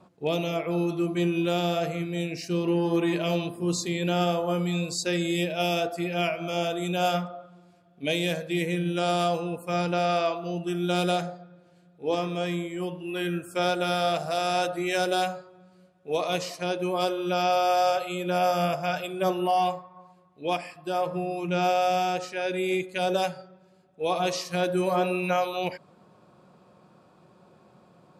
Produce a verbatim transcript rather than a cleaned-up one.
ونعوذ بالله من شرور أنفسنا ومن سيئات أعمالنا من يهده الله فلا مضل له ومن يضلل فلا هادي له وأشهد أن لا إله إلا الله وحده لا شريك له وأشهد أن محمدا